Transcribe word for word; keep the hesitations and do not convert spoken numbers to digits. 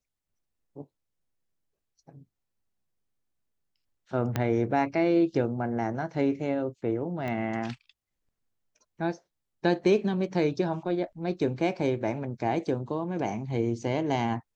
Thường thì ba cái trường mình là nó thi theo kiểu mà nó tới tiết nó mới thi chứ không có mấy trường khác. Thì bạn mình kể trường của mấy bạn thì sẽ là